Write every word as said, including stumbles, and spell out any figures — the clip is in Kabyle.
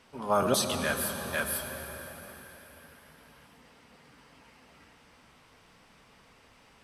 ɣer usegnaf.